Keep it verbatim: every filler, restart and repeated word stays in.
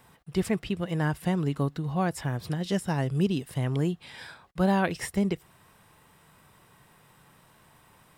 different people in our family go through hard times, not just our immediate family, but our extended